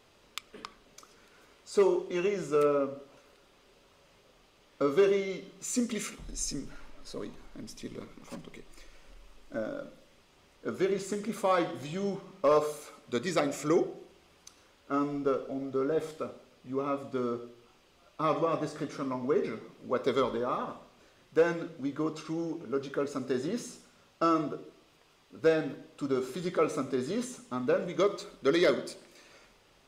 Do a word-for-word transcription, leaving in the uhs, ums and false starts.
So here is a, a very simplified, sim, sorry, I'm still in front, okay. Uh, a very simplified view of the design flow. And uh, on the left, you have the hardware description language, whatever they are. Then we go through logical synthesis, and then to the physical synthesis, and then we got the layout.